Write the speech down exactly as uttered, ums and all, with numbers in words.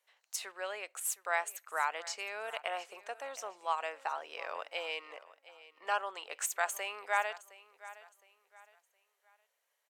to really express gratitude, and I think that there's a lot of value in not only expressing gratitude,